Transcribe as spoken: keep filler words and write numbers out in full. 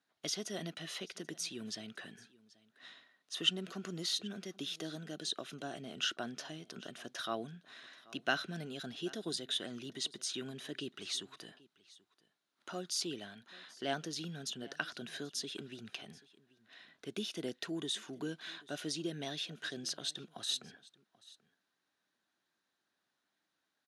Es hätte eine perfekte Beziehung sein können. Zwischen dem Komponisten und der Dichterin gab es offenbar eine Entspanntheit und ein Vertrauen, die Bachmann in ihren heterosexuellen Liebesbeziehungen vergeblich suchte. Paul Celan lernte sie neunzehnhundertachtundvierzig in Wien kennen. Der Dichter der Todesfuge war für sie der Märchenprinz aus dem Osten.